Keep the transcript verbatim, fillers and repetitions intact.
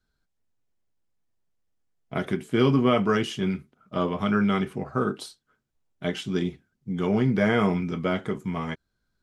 I could feel the vibration of one hundred ninety-four hertz actually going down the back of my